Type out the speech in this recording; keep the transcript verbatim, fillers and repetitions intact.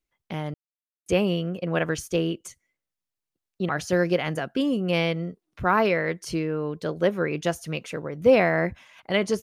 and staying in whatever state, you know, our surrogate ends up being in prior to delivery, just to make sure we're there. And it just